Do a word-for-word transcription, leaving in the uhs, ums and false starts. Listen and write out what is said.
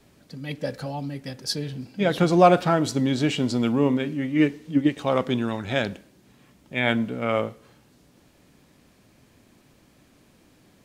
to make that call, make that decision. Yeah, because a lot of times the musicians in the room, you, you, get, you get caught up in your own head. And uh,